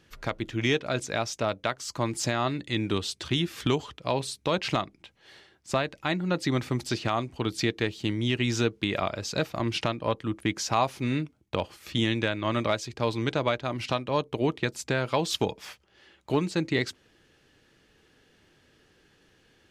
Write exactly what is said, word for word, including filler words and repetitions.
kapituliert als erster DAX-Konzern Industrieflucht aus Deutschland. Seit hundertsiebenundfünfzig Jahren produziert der Chemieriese B A S F am Standort Ludwigshafen, doch vielen der neununddreißigtausend Mitarbeiter am Standort droht jetzt der Rauswurf. Grund sind die Ex